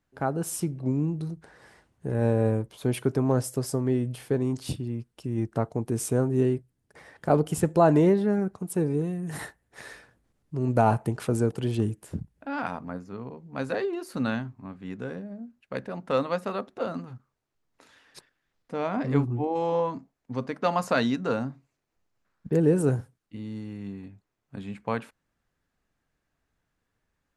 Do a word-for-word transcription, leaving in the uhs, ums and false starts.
cada segundo, é, principalmente que eu tenho uma situação meio diferente que tá acontecendo, e aí acaba que você planeja, quando você vê, não dá, tem que fazer outro jeito. Ah, mas, o... mas é isso, né? A vida é... a gente vai tentando, vai se adaptando. Tá, eu Uhum. vou, vou ter que dar uma saída Beleza. e a gente pode